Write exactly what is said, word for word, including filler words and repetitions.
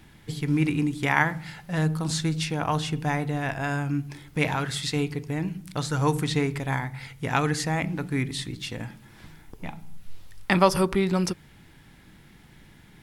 Dat je midden in het jaar uh, kan switchen als je bij, de, um, bij je ouders verzekerd bent. Als de hoofdverzekeraar je ouders zijn, dan kun je dus switchen. Ja. En wat hopen jullie dan te